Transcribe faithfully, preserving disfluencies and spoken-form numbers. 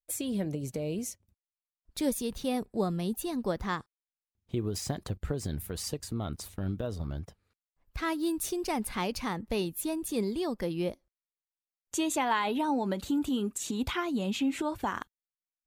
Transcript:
see him these days. 这些天我没见过他。He was sent to prison for six months for embezzlement. 他因侵占财产被监禁六个月。接下来让我们听听其他延伸说法。